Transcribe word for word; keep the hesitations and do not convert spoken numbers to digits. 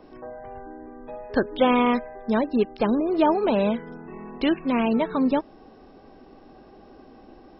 Thực ra, nhỏ Diệp chẳng muốn giấu mẹ. Trước nay nó không giấu